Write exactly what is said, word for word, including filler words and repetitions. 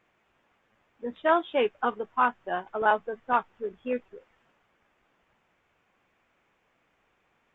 The shell shape of the pasta allows the sauce to adhere to it.